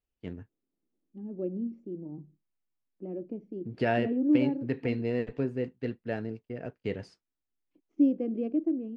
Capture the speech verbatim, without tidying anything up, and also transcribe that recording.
¿Quién más? Ah, buenísimo, claro que sí. Ya Y hay un depen- lugar, ah, depende después del del plan el que adquieras. sí, tendría que también